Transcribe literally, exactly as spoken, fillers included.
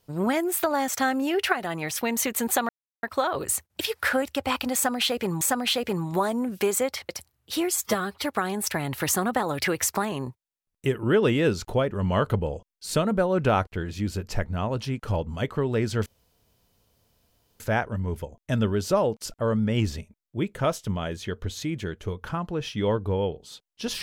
When's the last time you tried on your swimsuits and summer clothes? If you could get back into summer shape in summer shape in one visit, here's Doctor Brian Strand for Sonobello to explain. It really is quite remarkable. Sonobello doctors use a technology called microlaser fat removal, and the results are amazing. We customize your procedure to accomplish your goals. Just